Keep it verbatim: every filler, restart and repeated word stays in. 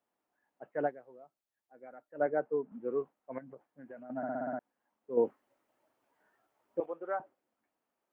अच्छा लगा होगा। अगर अच्छा लगा तो ज़रूर कमेंट बॉक्स में জানানা। तो तो বন্ধুরা